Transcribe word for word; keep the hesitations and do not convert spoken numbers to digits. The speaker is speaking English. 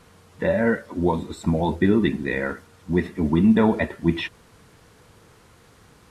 There was a small building there, with a window at which